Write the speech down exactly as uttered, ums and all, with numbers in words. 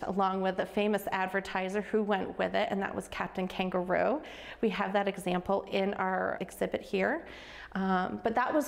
along with a famous advertiser who went with it, and that was Captain Kangaroo. We have that example in our exhibit here. Um, but that was